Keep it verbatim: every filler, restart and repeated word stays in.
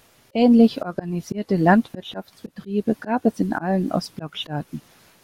Ähnlich organisierte Landwirtschaftsbetriebe gab es in allen Ostblock-Staaten.